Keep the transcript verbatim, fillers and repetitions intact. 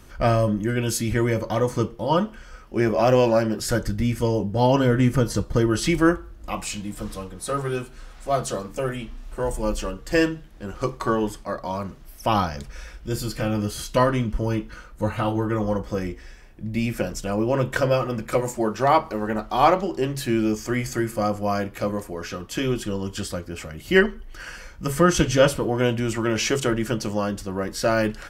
Um, you're going to see here we have auto flip on. We have auto alignment set to default. Ball in air defense to play receiver. Option defense on conservative. Flats are on thirty. Curl flats are on ten. And hook curls are on five. This is kind of the starting point for how we're going to want to play defense. Now we want to come out in the cover four drop, and we're going to audible into the three three five wide cover four show two. It's going to look just like this right here. The first adjustment we're going to do is we're going to shift our defensive line to the right side.